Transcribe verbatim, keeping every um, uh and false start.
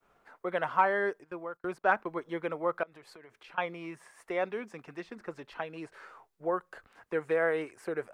We're going to hire the workers back, but we're, you're going to work under sort of Chinese standards and conditions because the Chinese work, they're very sort of